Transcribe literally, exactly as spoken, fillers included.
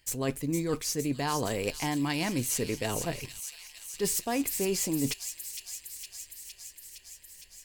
like the New York City Ballet and Miami City Ballet. Despite facing the